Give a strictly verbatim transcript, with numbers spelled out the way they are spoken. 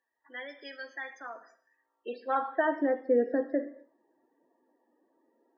many different side talks, each one personal to certain